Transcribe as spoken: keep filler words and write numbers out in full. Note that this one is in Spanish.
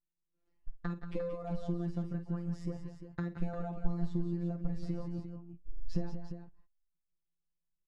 ¿A qué hora sube esa frecuencia? ¿A qué hora puede subir la presión? O sea,